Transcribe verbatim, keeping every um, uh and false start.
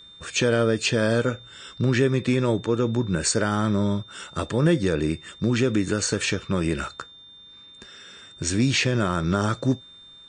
Včera večer může mít jinou podobu dnes ráno a po neděli může být zase všechno jinak. Zvýšená nákup